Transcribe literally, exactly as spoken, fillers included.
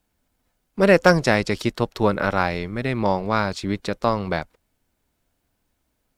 ไม่ได้ตั้งใจจะคิดทบทวนอะไรไม่ได้มองว่าชีวิตจะต้องแบบ